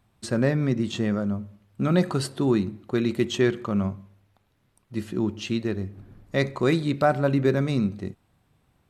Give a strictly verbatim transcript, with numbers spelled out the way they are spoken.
Gerusalemme dicevano: non è costui quelli che cercano di uccidere? Ecco, egli parla liberamente.